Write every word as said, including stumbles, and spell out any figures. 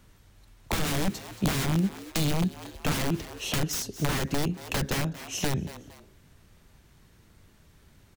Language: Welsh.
Gweld un, un, dweud llys wedi gyda llun.